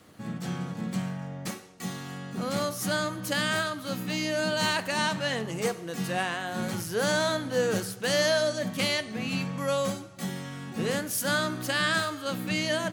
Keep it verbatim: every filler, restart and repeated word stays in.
Oh, sometimes I feel like I've been hypnotized under a spell that can't be broke. And sometimes I feel